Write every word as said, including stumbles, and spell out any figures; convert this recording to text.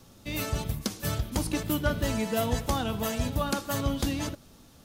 Mosquito da dengue, dá um fora, vai embora pra longe.